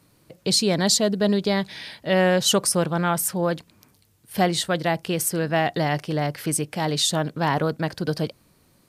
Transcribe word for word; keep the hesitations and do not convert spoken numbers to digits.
És ilyen esetben ugye sokszor van az, hogy fel is vagy rá készülve lelkileg, fizikálisan várod, meg tudod, hogy